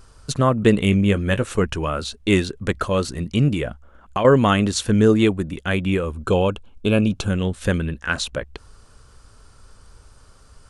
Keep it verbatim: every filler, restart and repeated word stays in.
has not been a mere metaphor to us is because in India, our mind is familiar with the idea of God in an eternal feminine aspect.